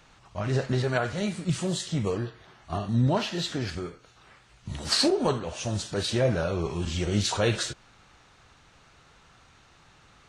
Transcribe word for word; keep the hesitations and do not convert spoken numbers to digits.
Alors, les, les Américains, ils, ils font ce qu'ils veulent. Hein. Moi, je fais ce que je veux. Je m'en fous, moi, de leur sonde spatiale, là, Osiris Rex.